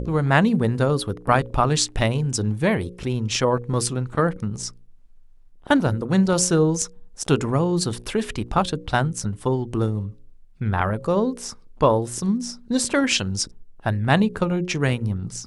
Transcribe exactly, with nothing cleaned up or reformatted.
There were many windows with bright polished panes and very clean short muslin curtains. And on the windowsills stood rows of thrifty potted plants in full bloom. Marigolds, balsams, nasturtiums, and many-coloured geraniums.